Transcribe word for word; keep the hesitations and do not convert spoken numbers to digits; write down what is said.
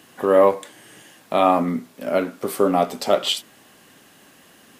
grow. Um, I'd prefer not to touch